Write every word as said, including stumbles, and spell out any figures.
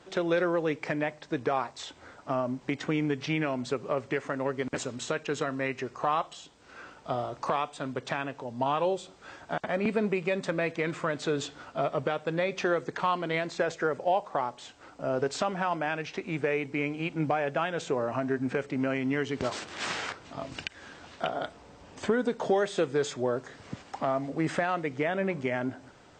to literally connect the dots um, between the genomes of, of different organisms, such as our major crops, uh, crops and botanical models, uh, and even begin to make inferences uh, about the nature of the common ancestor of all crops uh, that somehow managed to evade being eaten by a dinosaur one hundred fifty million years ago. Um, uh, through the course of this work, um, we found again and again